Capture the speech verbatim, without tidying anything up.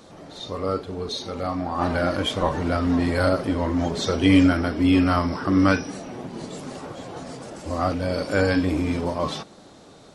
الصلاة والسلام على أشرف الأنبياء والمرسلين نبينا محمد وعلى آله وأصحابه